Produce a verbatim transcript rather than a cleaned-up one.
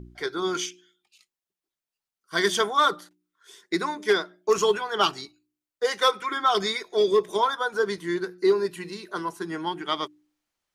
Kadosh, Chag Shavuot. Et donc, aujourd'hui, on est mardi. Et comme tous les mardis, on reprend les bonnes habitudes et on étudie un enseignement du Rav.